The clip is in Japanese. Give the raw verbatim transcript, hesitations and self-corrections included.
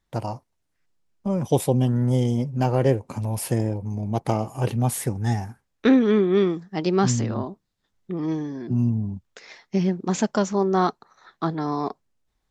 たら、うん細麺に流れる可能性もまたありますよね。うんうんうん、ありまうん、すよ。うん。うん、えーまさかそんな、あの、